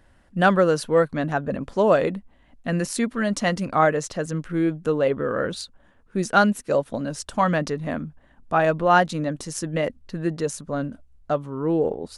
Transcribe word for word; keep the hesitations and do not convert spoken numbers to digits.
Numberless workmen have been employed, and the superintending artist has improved the laborers, whose unskillfulness tormented him by obliging them to submit to the discipline of rules.